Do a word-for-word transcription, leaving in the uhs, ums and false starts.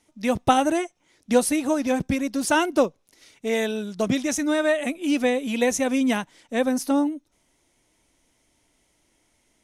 Dios Padre, Dios Hijo y Dios Espíritu Santo. El dos mil diecinueve en I V E, Iglesia Viña, Evanston,